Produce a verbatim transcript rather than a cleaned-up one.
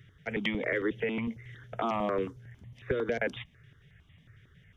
to do everything, um, so that